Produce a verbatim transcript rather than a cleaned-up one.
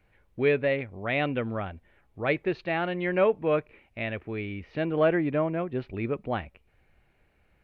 with a random run. Write this down in your notebook, and if we send a letter you don't know, just leave it blank.